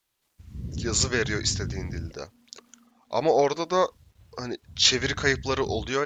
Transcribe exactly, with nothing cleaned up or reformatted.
yazı veriyor istediğin dilde. Ama orada da hani çeviri kayıpları oluyor